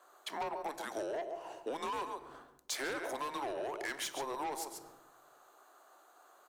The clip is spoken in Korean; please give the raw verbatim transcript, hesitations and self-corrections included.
십만 원권 드리고, 오늘은 제 권한으로, 엠씨 권한으로